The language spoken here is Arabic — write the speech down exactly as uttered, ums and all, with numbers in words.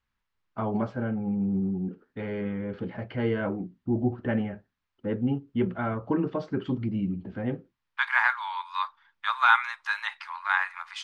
او مثلا آه، في الحكايه وجوه تانية، فاهمني؟ يبقى كل فصل بصوت جديد، انت فاهم؟ فكرة حلوة والله. يلا يا عم نبدأ نحكي، والله عادي مفيش